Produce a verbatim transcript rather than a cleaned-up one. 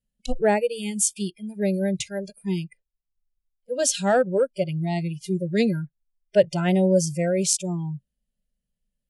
put Raggedy Ann's feet in the wringer and turned the crank. It was hard work getting Raggedy through the wringer, but Dinah was very strong.